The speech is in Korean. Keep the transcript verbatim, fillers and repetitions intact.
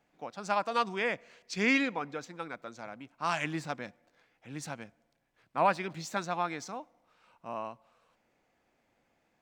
천사가 떠난 후에 제일 먼저 생각났던 사람이 아 엘리사벳, 엘리사벳 나와 지금 비슷한 상황에서 어,